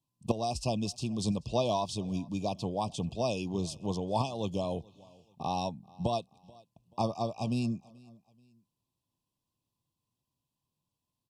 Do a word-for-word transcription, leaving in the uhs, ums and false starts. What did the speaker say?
the last time this team was in the playoffs and we, we got to watch them play was, was a while ago. Um, but, I, I, I mean,